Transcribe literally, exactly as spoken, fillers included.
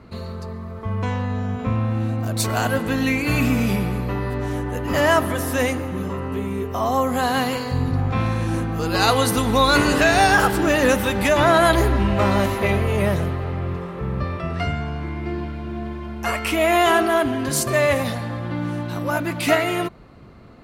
I try to believe that everything will be alright, but I was the one left with a gun in my hand. I can't understand how I became